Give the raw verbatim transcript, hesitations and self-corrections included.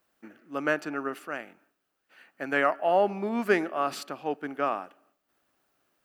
lament, and a refrain. And they are all moving us to hope in God.